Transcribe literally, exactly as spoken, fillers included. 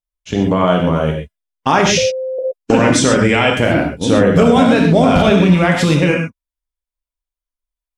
by my I. Or I'm sorry, the iPad. Sorry, the one that, that won't uh, play when you actually hit it.